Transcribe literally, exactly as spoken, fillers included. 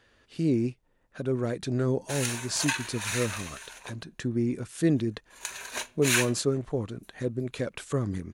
He had a right to know all the secrets of her heart, and to be offended when one so important had been kept from him.